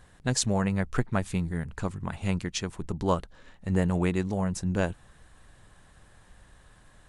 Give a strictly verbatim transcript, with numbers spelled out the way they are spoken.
Next morning I pricked my finger and covered my handkerchief with the blood, and then awaited Lawrence in bed.